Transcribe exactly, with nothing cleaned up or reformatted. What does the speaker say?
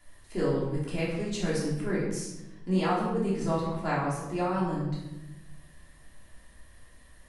filled with carefully chosen fruits, and the other with the exotic flowers of the island.